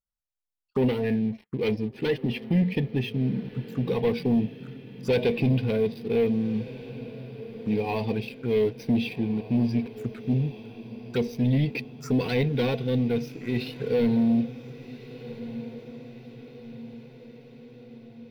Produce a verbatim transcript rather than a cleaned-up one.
Schon einen also, vielleicht nicht frühkindlichen Bezug, aber schon seit der Kindheit, ähm, ja, habe ich, äh, ziemlich viel mit Musik zu tun. Das liegt zum einen daran, dass ich, ähm